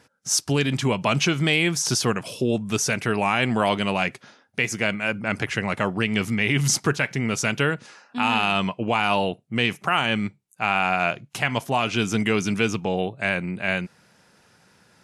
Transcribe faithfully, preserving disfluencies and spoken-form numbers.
split into a bunch of Maeves to sort of hold the center line. We're all going to like, basically I'm, I'm picturing like a ring of Maeves protecting the center, mm-hmm. um, while Maeve Prime uh, camouflages and goes invisible and, and